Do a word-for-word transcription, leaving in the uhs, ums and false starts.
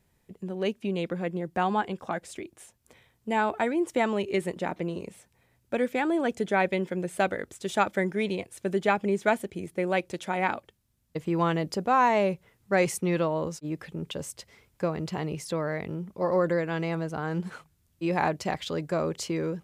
in the Lakeview neighborhood near Belmont and Clark Streets. Now, Irene's family isn't Japanese, but her family liked to drive in from the suburbs to shop for ingredients for the Japanese recipes they liked to try out. If you wanted to buy rice noodles, you couldn't just go into any store and or order it on Amazon. You had to actually go to